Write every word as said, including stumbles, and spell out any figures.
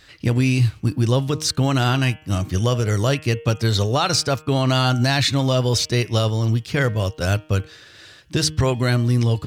Yeah, we, we, we love what's going on. I don't know if you love it or like it, but there's a lot of stuff going on, national level, state level, and we care about that. But this program, Lean Local